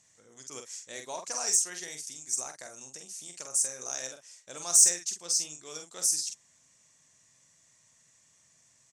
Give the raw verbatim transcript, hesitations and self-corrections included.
Muito louco. É igual aquela Stranger Things lá, cara. Não tem fim aquela série lá. Era, era uma série, tipo assim, eu lembro que eu assisti